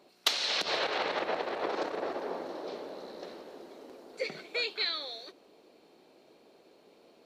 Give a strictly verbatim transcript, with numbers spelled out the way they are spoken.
Damn!